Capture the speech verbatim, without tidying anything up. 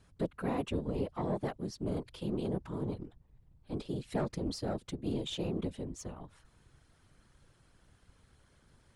But gradually all that was meant came in upon him, and he felt himself to be ashamed of himself.